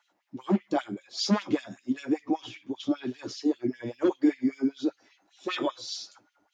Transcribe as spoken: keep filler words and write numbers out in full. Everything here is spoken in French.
Brutal, sanguin, il avait conçu pour son adversaire une haine orgueilleuse, féroce.